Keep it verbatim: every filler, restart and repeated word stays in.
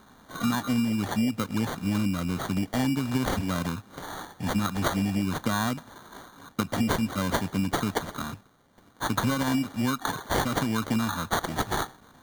not only with you, but with one another. For the end of this letter is not just unity with God, but peace and fellowship in the church of God. So to that end, work such a work in our hearts, Jesus.